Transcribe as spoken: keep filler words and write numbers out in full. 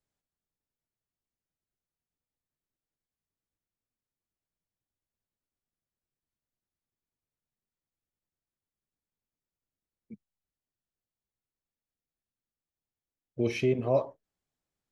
Bu şeyin ha-